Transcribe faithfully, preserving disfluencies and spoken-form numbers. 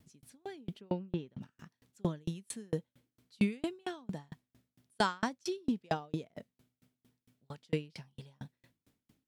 及最中意的马做了一次绝妙的杂技表演。我追上一辆